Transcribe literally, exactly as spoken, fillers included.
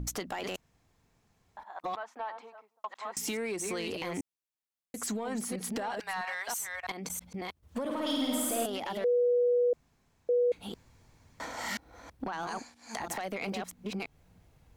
by day. Must not take yourself too seriously and six one since that matters. And what do I even say other? Well, that's why they're interested.